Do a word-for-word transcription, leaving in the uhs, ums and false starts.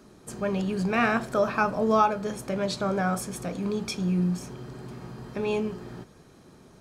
When they use math, they'll have a lot of this dimensional analysis that you need to use. I mean,